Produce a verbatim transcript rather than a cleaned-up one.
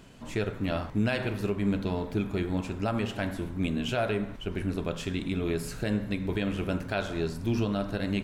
sierpnia. Najpierw zrobimy to tylko i wyłącznie dla mieszkańców gminy Żary, żebyśmy zobaczyli, ilu jest chętnych, bo wiem, że wędkarzy jest dużo na terenie